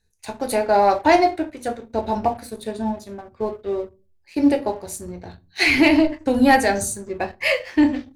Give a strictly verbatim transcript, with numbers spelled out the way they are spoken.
자꾸 제가 파인애플 피자부터 반박해서 죄송하지만 그것도 힘들 것 같습니다. 동의하지 않습니다.